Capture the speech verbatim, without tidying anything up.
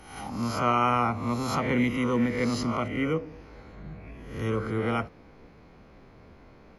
nos ha, nos ha permitido meternos en partido, pero creo que la